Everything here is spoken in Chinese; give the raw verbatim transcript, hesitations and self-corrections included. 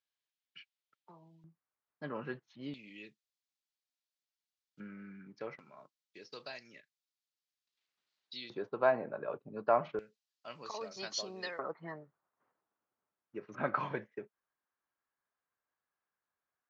哦。那种是基于嗯，叫什么角色扮演，基于角色扮演的聊天，就当时当时我喜高级欢看道听的具，聊天。也不算高级，